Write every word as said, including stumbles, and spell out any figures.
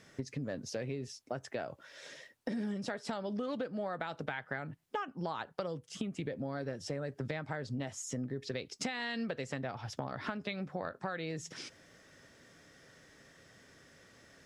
He's convinced. So he's, let's go. And starts telling him a little bit more about the background. Not a lot, but a teensy bit more, that say like the vampires nest in groups of eight to ten, but they send out smaller hunting por- parties.